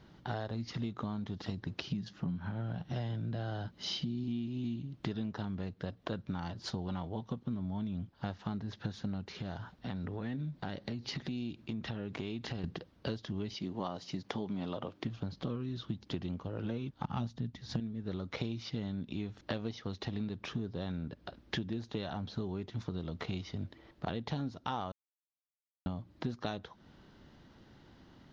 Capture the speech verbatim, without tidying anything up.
I'd actually gone to take the keys from her, and uh, she didn't come back that, that night. So when I woke up in the morning, I found this person not here. And when I actually interrogated as to where she was, she told me a lot of different stories which didn't correlate. I asked her to send me the location if ever she was telling the truth, and to this day I'm still waiting for the location. But it turns out, you know, this guy took